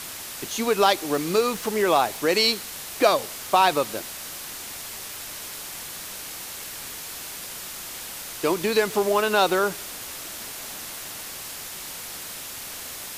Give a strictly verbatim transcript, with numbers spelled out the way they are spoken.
that you would like removed from your life. Ready? Go. Five of them. Don't do them for one another.